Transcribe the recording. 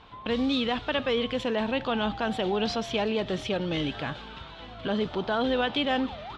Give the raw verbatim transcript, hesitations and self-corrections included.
prendidas para pedir que se les reconozcan seguro social y atención médica. Los diputados debatirán